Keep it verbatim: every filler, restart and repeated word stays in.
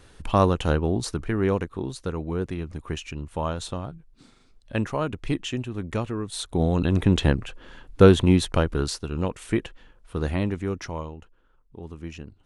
parlour tables, the periodicals that are worthy of the Christian fireside, and tried to pitch into the gutter of scorn and contempt those newspapers that are not fit for the hand of your child or the vision.